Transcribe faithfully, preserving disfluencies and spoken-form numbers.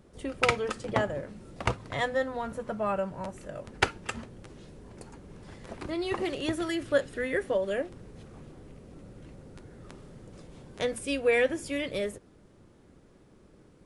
two folders together, and then once at the bottom also. Then you can easily flip through your folder and see where the student is.